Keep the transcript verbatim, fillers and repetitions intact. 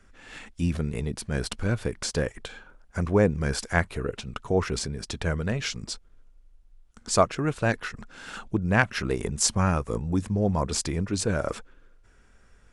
Even in its most perfect state, and when most accurate and cautious in its determinations, such a reflection would naturally inspire them with more modesty and reserve.